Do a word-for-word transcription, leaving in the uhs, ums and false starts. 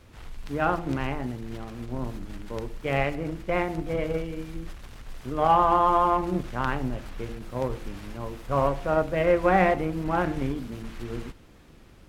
Young man and young woman, both gallant and gay, long time had been courting, no talk of a wedding. One evening to